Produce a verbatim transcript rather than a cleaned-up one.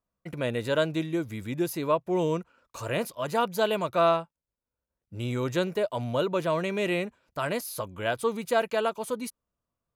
Event मॅनेजरान दिल्ल्यो विविध सेवा पळोवन खरेंच अजाप जालें म्हाका. नियोजन ते अंमलबजावणेमेरेन ताणें सगळ्याचो विचार केला कसो दिसता.